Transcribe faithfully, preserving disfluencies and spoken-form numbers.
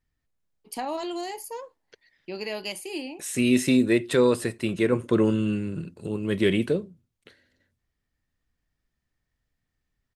¿Escuchado algo de eso? Yo creo que sí. Sí, sí, de hecho se extinguieron por un, un meteorito.